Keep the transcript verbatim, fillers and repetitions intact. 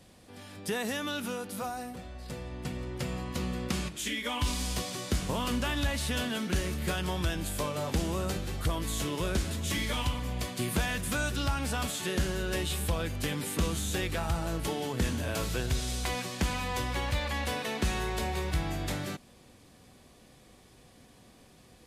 Der Himmel wird weit, Qigong. Und ein Lächeln im Blick, ein Moment voller Ruhe, kommt zurück, Qigong. Die Welt wird langsam still, ich folg dem Fluss, egal wohin er will.